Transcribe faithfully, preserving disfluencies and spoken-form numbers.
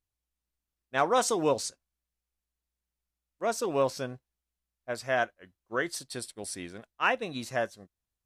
Now, Russell Wilson. Russell Wilson has had a great statistical season. I think he's had some